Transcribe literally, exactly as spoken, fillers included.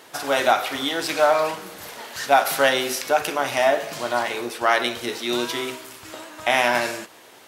Passed away about three years ago. That phrase stuck in my head when I was writing his eulogy, and